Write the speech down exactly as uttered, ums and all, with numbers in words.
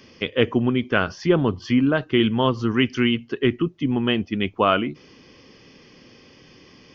e comunità sia Mozilla che il Moz Retreat e tutti i momenti nei quali